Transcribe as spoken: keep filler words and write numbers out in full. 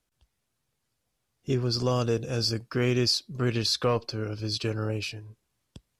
He was lauded as the greatest British sculptor of his generation.